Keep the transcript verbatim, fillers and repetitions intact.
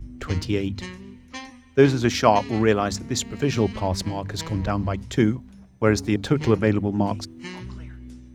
twenty-eight. Those as a sharp will realise that this provisional pass mark has gone down by two, whereas the total available marks